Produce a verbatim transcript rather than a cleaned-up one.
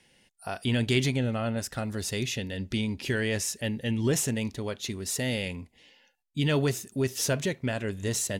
uh, you know, engaging in an honest conversation and being curious and, and listening to what she was saying, you know, with, with subject matter this